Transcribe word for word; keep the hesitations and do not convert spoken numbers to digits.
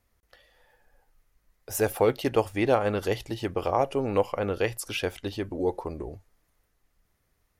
Es erfolgt jedoch weder eine rechtliche Beratung noch eine rechtsgeschäftliche Beurkundung.